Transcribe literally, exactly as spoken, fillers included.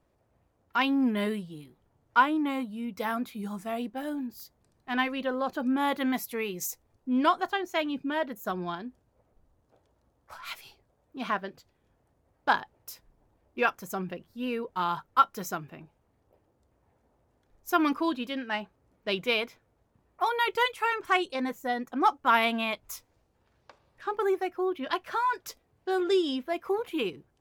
I know you. I know you down to your very bones. And I read a lot of murder mysteries. Not that I'm saying you've murdered someone. Or have you? You haven't. But you're up to something. You are up to something. Someone called you, didn't they? They did. Oh no, don't try and play innocent. I'm not buying it. Can't believe they called you. I can't believe they called you.